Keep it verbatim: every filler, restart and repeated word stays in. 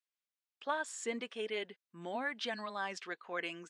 plus syndicated, more generalized recordings